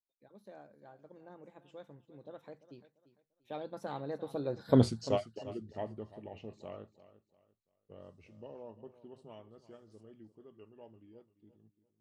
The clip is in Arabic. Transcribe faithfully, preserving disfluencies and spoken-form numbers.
يعني بُص، هي يعني رغم إنها مريحة في شوية في الم المتابعة في حاجات كتير، في عمليات مثلًا عملية توصل ل خمس، ست ساعات، في عمليات بتعدّي أكتر لعشر ساعات، فباش باقرا أخبار كتير وباسمع عن ناس يعني زمايلي وكده بيعملوا عمليات